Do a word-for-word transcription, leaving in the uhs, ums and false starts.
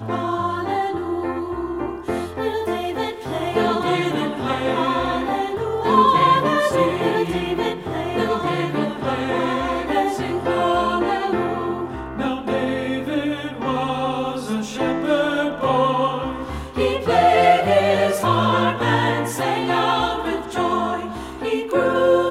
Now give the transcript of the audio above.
Hallelujah. Little David play. Little David play. Hallelujah. Little David sing. Little David play. Little David play. And sing hallelujah. Now David was a shepherd boy. He played his harp and sang out with joy. He grew